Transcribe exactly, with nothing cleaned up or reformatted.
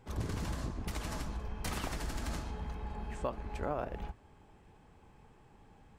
You fucking tried.